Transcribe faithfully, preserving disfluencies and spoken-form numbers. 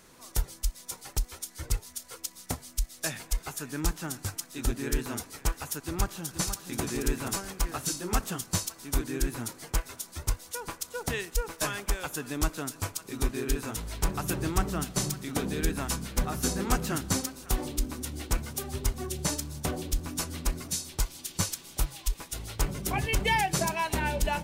I said the match, you go the reason. I said the match, you go the reason. I said the match, you go the reason. I said the match, you go the reason. I said the match, you go the reason. I said the match. Only dance I got now that